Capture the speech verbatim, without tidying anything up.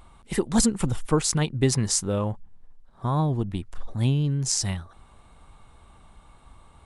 If it wasn't for the first night business, though, all would be plain sailing.